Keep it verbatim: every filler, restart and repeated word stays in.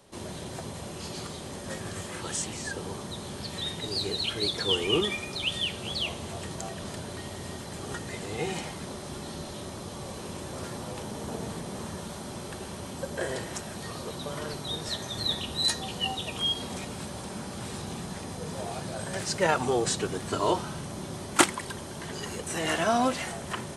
Fussy, so gonna get it pretty clean. Okay. The bottoms. That's got most of it though. Get that out.